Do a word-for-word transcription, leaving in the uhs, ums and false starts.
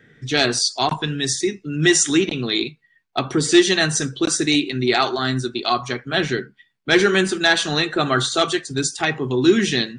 suggests, often misle- misleadingly, a precision and simplicity in the outlines of the object measured. Measurements of national income are subject to this type of illusion